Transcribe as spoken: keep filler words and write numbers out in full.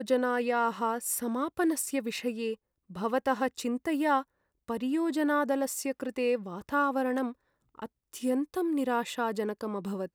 परियोजनायाः समापनस्य विषये भवतः चिन्तया परियोजनादलस्य कृते वातावरणम् अत्यन्तं निराशाजनकम् अभवत्।